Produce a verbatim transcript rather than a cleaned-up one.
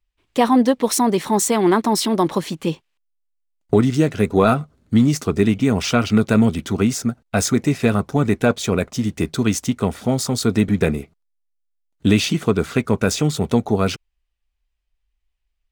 quarante-deux pour cent des Français ont l'intention d'en profiter. Olivia Grégoire, ministre déléguée en charge notamment du tourisme, a souhaité faire un point d'étape sur l'activité touristique en France en ce début d'année. Les chiffres de fréquentation sont encourageants.